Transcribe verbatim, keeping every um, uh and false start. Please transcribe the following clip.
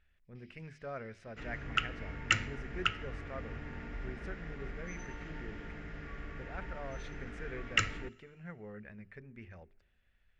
When the king's daughter saw Jack my Hedgehog, she was a good deal startled, for he certainly was very peculiar looking. But after all, she considered that she had given her word, and it couldn't be helped.